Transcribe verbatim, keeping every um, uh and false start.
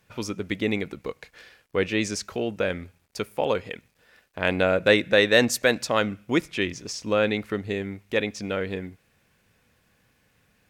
was at the beginning of the book, where Jesus called them to follow him. And uh, they, they then spent time with Jesus, learning from him, getting to know him.